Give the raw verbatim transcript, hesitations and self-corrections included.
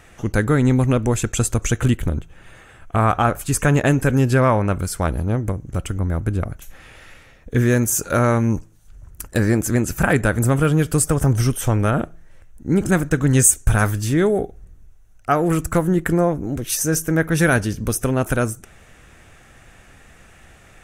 ku tego i nie można było się przez to przekliknąć. A, a wciskanie Enter nie działało na wysłanie, nie? Bo dlaczego miałoby działać? Więc, um, więc, więc frajda, więc mam wrażenie, że to zostało tam wrzucone. Nikt nawet tego nie sprawdził, a użytkownik, no, musi sobie z tym jakoś radzić, bo strona teraz